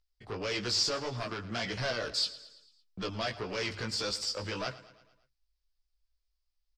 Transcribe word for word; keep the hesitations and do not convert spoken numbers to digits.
Microwave is several hundred megahertz. The microwave consists of elect